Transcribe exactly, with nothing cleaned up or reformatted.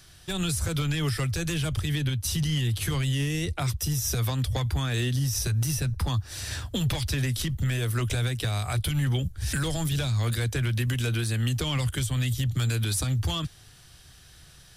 Rien ne serait donné aux Choletais, déjà privés de Tilly et Curier. Artis vingt-trois points et Hélice dix-sept points ont porté l'équipe, mais Vloclavec a, a tenu bon. Laurent Villa regrettait le début de la deuxième mi-temps alors que son équipe menait de cinq points.